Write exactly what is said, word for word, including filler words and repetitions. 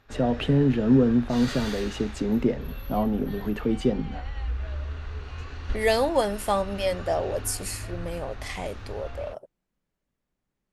较偏人文方向的一些景点，然后你你会推荐的？人文方面的我其实没有太多的